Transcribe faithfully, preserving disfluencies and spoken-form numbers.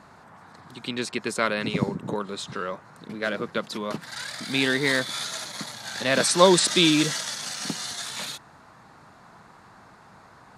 You can just get this out of any old cordless drill. We got it hooked up to a meter here, and at a slow speed,